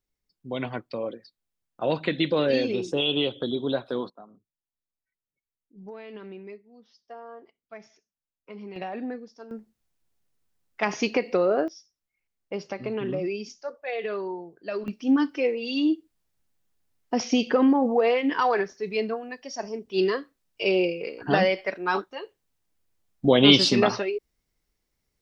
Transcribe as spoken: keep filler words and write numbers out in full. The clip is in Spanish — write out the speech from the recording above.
buenos actores. ¿A vos qué tipo de, de Sí, series, películas te gustan? bueno, a mí me gustan, pues en general me gustan casi que todas. Esta que no la he Ujú. visto, pero la última que vi, así como buena, ah, bueno, estoy viendo una que es argentina, eh, la Ajá. de Eternauta, no sé si la has Buenísima. oído.